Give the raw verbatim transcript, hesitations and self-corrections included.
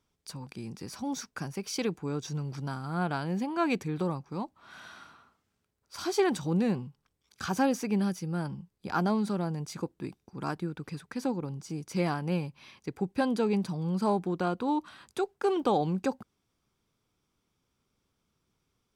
저기 이제 성숙한 섹시를 보여주는구나 라는 생각이 들더라고요. 사실은 저는 가사를 쓰긴 하지만 이 아나운서라는 직업도 있고 라디오도 계속해서 그런지 제 안에 이제 보편적인 정서보다도 조금 더 엄격